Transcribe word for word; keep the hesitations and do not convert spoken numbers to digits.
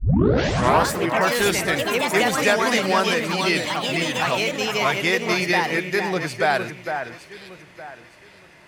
Ross, let me participate. It was definitely one that needed, needed help. Like, it needed, it didn't look as bad as